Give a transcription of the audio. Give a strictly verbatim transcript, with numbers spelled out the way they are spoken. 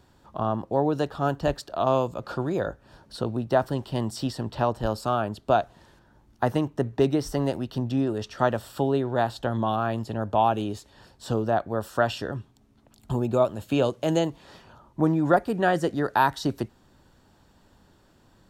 um, or with the context of a career. So we definitely can see some telltale signs. But I think the biggest thing that we can do is try to fully rest our minds and our bodies so that we're fresher when we go out in the field. And then when you recognize that you're actually fatigued,